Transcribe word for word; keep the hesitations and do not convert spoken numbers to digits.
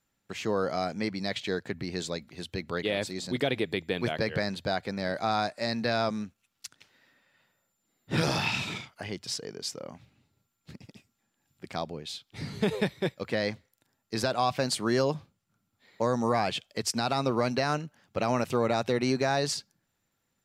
for sure. Uh, maybe next year could be his like his big breakout yeah, season. We got to get Big Ben with back Big there. Ben's back in there. Uh, and um, I hate to say this though, the Cowboys. Okay, is that offense real or a mirage? It's not on the rundown, but I want to throw it out there to you guys.